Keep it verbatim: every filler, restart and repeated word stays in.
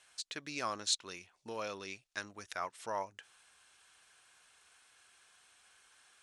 to be honestly, loyally, and without fraud.